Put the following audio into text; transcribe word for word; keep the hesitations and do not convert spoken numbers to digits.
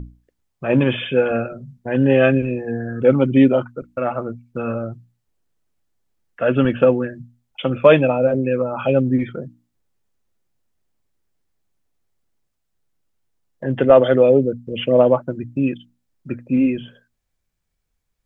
مع اني مش مع اني يعني ريال مدريد اكتر صراحه، بس كنت عايزهم يكسبوا يعني عشان الفاينل على الاقل يبقى حاجه نظيفه يعني. انت لعبه حلوه قوي، بس برشلونه لعبه احسن بكتير بكتير.